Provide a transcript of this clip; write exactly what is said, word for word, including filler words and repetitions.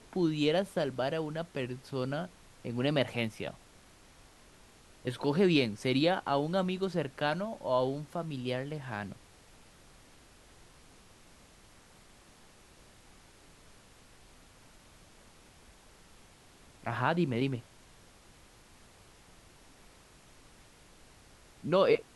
pudieras salvar a una persona en una emergencia? Escoge bien, ¿sería a un amigo cercano o a un familiar lejano? Ajá, dime, dime. No, eh,